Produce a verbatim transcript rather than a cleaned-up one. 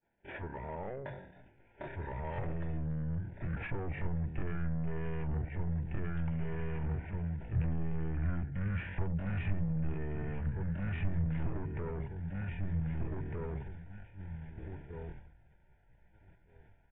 verhaal. Verhaal. Ik zal zo meteen, uh, zo meteen, uh, zo meteen, uh, die is van die zin, uh, van die zin voortouw, van die zin voortouw, voortouw.